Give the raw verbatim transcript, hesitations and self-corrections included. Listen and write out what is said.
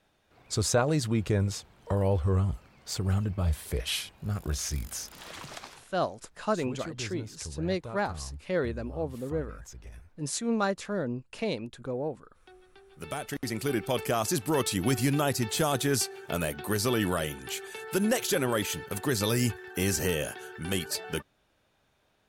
So Sally's weekends are all her own, surrounded by fish, not receipts. Felled, cutting dry trees to, to make rafts to carry them over the river. Again. And soon my turn came to go over. The Batteries Included podcast is brought to you with United Chargers and their Grizzly range. The next generation of Grizzly is here. Meet the